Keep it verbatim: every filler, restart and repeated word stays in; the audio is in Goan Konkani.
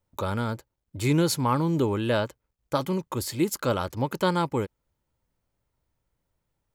दुकानांत जिनस मांडून दवरल्यात तातूंत कसलीच कलात्मकता ना पळय.